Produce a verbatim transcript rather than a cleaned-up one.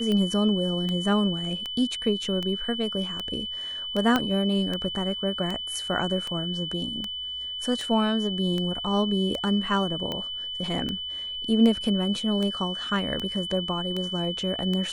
using his own will in his own way, each creature would be perfectly happy, without yearning or pathetic regrets for other forms of being. Such forms of being would all be unpalatable to him, even if conventionally called higher because their body was larger and their